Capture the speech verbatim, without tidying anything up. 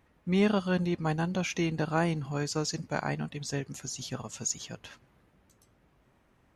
Mehrere nebeneinander stehende Reihenhäuser sind bei ein und demselben Versicherer versichert.